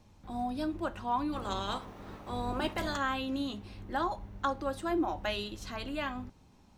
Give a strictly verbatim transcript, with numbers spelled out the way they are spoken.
อ๋อยังปวดท้องอยู่เหรออ๋อไม่เป็นไรนี่แล้วเอาตัวช่วยหมอไปใช้หรือยัง